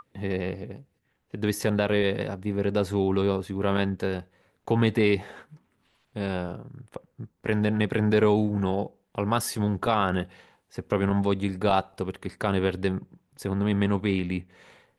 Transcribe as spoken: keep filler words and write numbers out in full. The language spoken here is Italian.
E se dovessi andare a vivere da solo, io sicuramente come te eh, fa- prende- ne prenderò uno, al massimo un cane, se proprio non voglio il gatto, perché il cane perde, secondo me, meno peli.